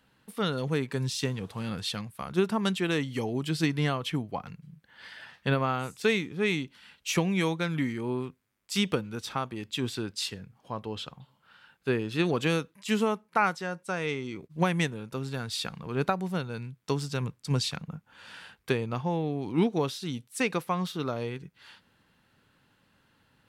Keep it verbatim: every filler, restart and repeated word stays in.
部分人会跟仙有同样的想法，就是他们觉得游就是一定要去玩，你知道吗？所以所以穷游跟旅游基本的差别就是钱花多少。对，其实我觉得就是说大家在外面的人都是这样想的，我觉得大部分人都是这么这么想的。对，然后如果是以这个方式来